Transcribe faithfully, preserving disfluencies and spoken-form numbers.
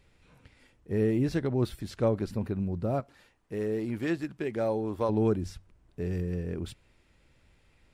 É, esse arcabouço fiscal que eles estão querendo mudar, é, em vez de ele pegar os valores, é, os